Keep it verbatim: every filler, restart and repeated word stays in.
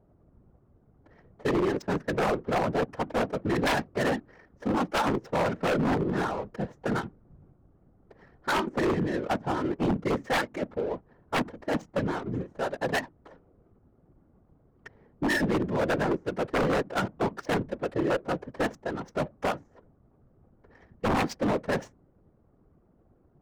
Tidningen Svenska Dagbladet har pratat med läkare som haft ansvar för många av testerna. Han säger nu att han inte är säker på att testerna visar rätt. Nu vill både Vänsterpartiet och Centerpartiet att testerna stoppas. Vi måste ha test.